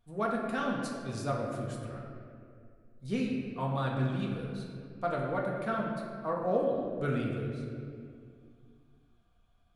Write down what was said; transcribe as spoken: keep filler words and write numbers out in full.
For what account is Zarathustra? Ye are my believers, but of what account are all believers?